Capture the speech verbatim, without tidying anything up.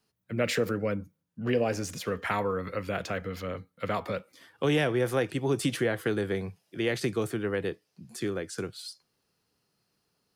I'm not sure everyone realizes the sort of power of, of that type of uh, of output. Oh yeah, we have like people who teach React for a living. They actually go through the Reddit to like sort of